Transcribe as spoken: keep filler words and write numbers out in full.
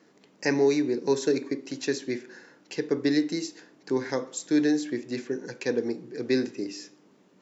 M O E will also equip teachers with capabilities to help students with different academic abilities.